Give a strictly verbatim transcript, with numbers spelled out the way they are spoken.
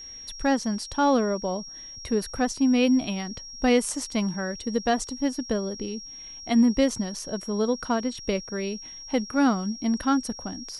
his presence tolerable to his crusty maiden aunt by assisting her to the best of his ability, and the business of the little cottage bakery had grown in consequence.